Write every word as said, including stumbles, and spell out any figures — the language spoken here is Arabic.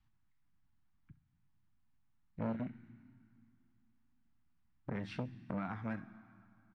ماشي يبقى أحمد.